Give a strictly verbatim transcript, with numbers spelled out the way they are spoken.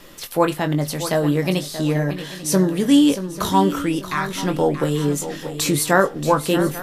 forty-five minutes or so, you're going to hear some really concrete, actionable ways to start working